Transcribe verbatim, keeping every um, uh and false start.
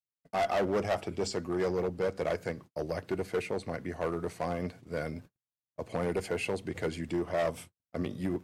I, I would have to disagree a little bit that I think elected officials might be harder to find than appointed officials, because you do have, I mean, you